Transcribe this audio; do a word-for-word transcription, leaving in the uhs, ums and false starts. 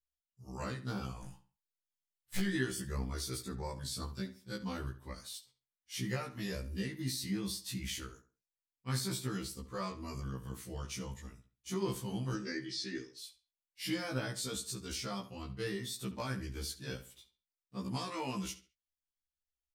right now. A few years ago, my sister bought me something at my request. She got me a Navy SEALs t-shirt. My sister is the proud mother of her four children, two of whom are Navy SEALs. She had access to the shop on base to buy me this gift. Now, the motto on the sh-